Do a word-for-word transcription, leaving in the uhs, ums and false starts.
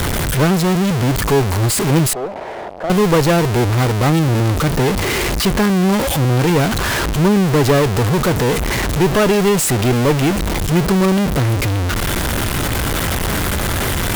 ᱨᱟᱡᱽᱟᱹᱨᱤ ᱵᱤᱫ ᱠᱚ ᱜᱷᱩᱥ ᱮᱱᱮᱡ ᱥᱮ ᱠᱟᱞᱳ ᱵᱟᱡᱟᱨ ᱵᱮᱵᱷᱟᱨ ᱵᱟᱝ ᱢᱟᱱᱟᱣ ᱠᱟᱛᱮ ᱪᱮᱛᱟᱱ ᱧᱚᱜ ᱚᱱᱟ ᱨᱮᱭᱟᱜ ᱢᱟᱹᱱ ᱵᱟᱡᱟᱭ ᱫᱚᱦᱚ ᱠᱟᱛᱮ ᱵᱮᱯᱟᱨᱤ ᱨᱮ ᱥᱤᱜᱤᱞ ᱞᱟᱹᱜᱤᱫ ᱧᱩᱛᱩᱢᱟᱱᱮ ᱛᱟᱦᱮᱸ ᱠᱟᱱᱟ।